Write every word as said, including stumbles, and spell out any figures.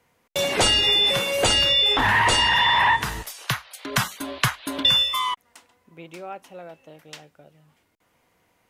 Video अच्छा लगा तो एक लाइक कर देना।